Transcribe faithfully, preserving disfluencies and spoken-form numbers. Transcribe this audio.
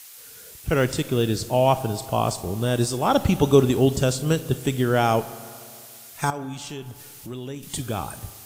Try to articulate as often as possible, and that is a lot of people go to the Old Testament to figure out how we should relate to God.